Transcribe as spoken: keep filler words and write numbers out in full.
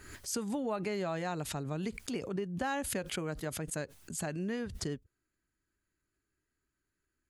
så vågar jag i alla fall vara lycklig. Och det är därför jag tror att jag faktiskt så här, nu typ